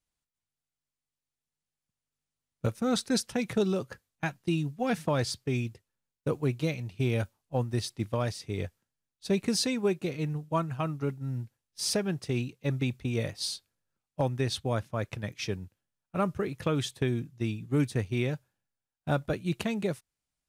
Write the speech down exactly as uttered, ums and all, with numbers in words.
But first, let's take a look at the Wi-Fi speed that we're getting here on this device here. So you can see we're getting one hundred seventy megabits per second on this Wi-Fi connection. And I'm pretty close to the router here, uh, but you can get